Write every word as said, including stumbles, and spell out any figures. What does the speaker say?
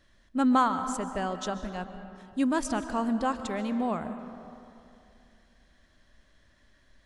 "Mamma," said Belle, jumping up, "you must not call him doctor any more."